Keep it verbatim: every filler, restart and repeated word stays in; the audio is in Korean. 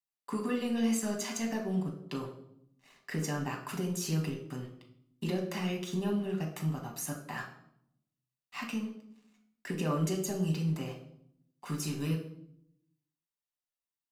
구글링을 해서 찾아가 본 곳도 그저 낙후된 지역일 뿐 이렇다 할 기념물 같은 건 없었다. 하긴 그게 언제적 일인데 굳이 왜